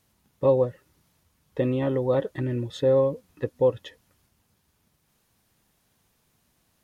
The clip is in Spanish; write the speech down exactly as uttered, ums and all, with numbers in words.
Power tenía lugar en el Museo de Porsche.